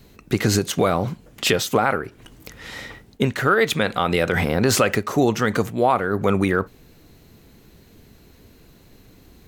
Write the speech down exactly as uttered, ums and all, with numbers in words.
because it's, well, just flattery. Encouragement, on the other hand, is like a cool drink of water when we are